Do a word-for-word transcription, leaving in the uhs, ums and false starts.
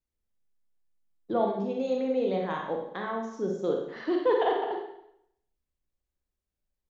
ลมที่นี่ไม่มีเลยค่ะอบอ้าวสุด